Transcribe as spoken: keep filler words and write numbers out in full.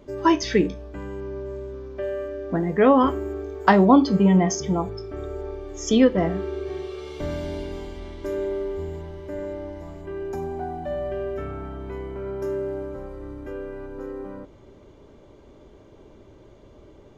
quite freely. When I grow up, I want to be an astronaut. See you there.